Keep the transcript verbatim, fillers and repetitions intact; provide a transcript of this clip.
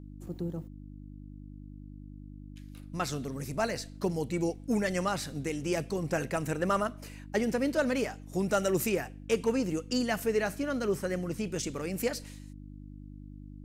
futuro. Más asuntos municipales. Con motivo un año más del Día contra el Cáncer de Mama, Ayuntamiento de Almería, Junta de Andalucía, Ecovidrio y la Federación Andaluza de Municipios y Provincias